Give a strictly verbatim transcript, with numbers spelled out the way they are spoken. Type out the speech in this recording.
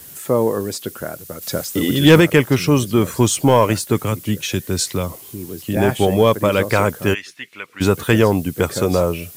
Il y avait quelque chose de faussement aristocratique chez Tesla, qui n'est pour moi pas la caractéristique la plus attrayante du personnage.